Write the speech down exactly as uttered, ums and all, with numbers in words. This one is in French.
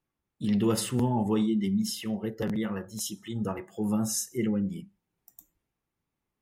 Il doit souvent envoyer des missions rétablir la discipline dans les provinces éloignées.